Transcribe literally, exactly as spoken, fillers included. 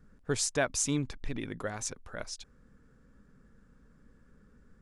Her step seemed to pity the grass it pressed.